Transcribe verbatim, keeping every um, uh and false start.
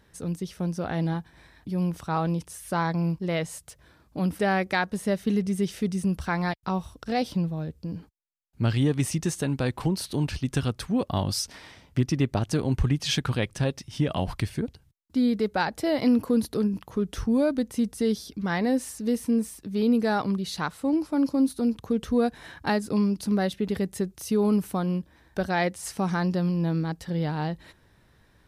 und sich von so einer jungen Frau nichts sagen lässt. Und da gab es sehr viele, die sich für diesen Pranger auch rächen wollten. Maria, wie sieht es denn bei Kunst und Literatur aus? Wird die Debatte um politische Korrektheit hier auch geführt? Die Debatte in Kunst und Kultur bezieht sich meines Wissens weniger um die Schaffung von Kunst und Kultur, als um zum Beispiel die Rezeption von bereits vorhandenem Material.